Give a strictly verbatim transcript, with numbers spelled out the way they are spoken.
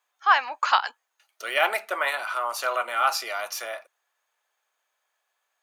Hae mukaan. Tuo jännittäminenhän on sellainen asia, että se